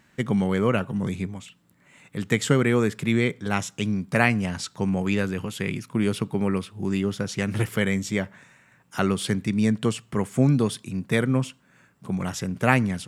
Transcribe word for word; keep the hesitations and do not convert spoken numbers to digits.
conmovedora, como dijimos. El texto hebreo describe las entrañas conmovidas de José. Y es curioso cómo los judíos hacían referencia a los sentimientos profundos internos como las entrañas